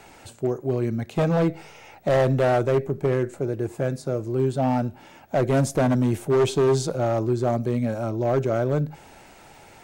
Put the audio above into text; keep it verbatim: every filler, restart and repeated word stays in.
Fort William McKinley, and uh, they prepared for the defense of Luzon against enemy forces, uh, Luzon being a, a large island.